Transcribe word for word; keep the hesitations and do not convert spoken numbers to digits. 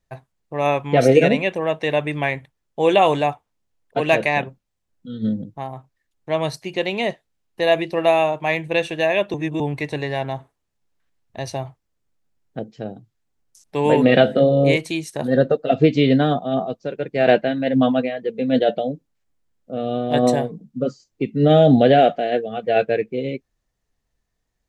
थोड़ा क्या भेज मस्ती रहा हूँ? करेंगे, थोड़ा तेरा भी माइंड। ओला ओला। ओला अच्छा अच्छा। कैब। हम्म हम्म। हाँ। थोड़ा मस्ती करेंगे, तेरा भी थोड़ा माइंड फ्रेश हो जाएगा, तू भी घूम के चले जाना, ऐसा। अच्छा। भाई तो मेरा तो ये चीज था। मेरा तो काफी चीज ना अ, अक्सर कर क्या रहता है मेरे मामा के यहाँ जब भी मैं जाता हूँ, अच्छा। अ, बस इतना मजा आता है वहां जा करके।